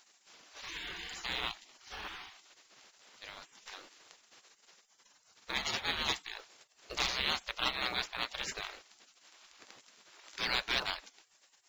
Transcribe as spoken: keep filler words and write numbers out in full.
Даже если правда на Господа Христа. Второй предатель.